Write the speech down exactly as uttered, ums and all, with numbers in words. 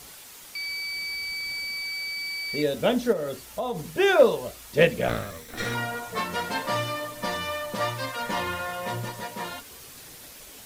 The Adventures of Bill Tidguy.